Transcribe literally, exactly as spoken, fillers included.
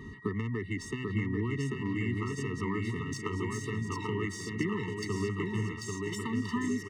Remember, he said he wouldn't leave us as orphans, but would send the Holy Spirit to live within us. Sometimes